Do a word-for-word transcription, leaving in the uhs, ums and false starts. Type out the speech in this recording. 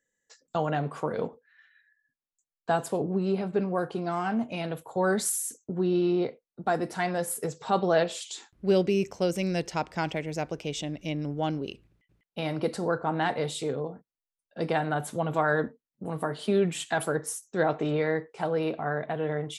O and M crew. That's what we have been working on. And of course, we, by the time this is published, we'll be closing the top contractors application in one week and get to work on that issue. Again, that's one of our one of our huge efforts throughout the year. Kelly, our editor-in-chief,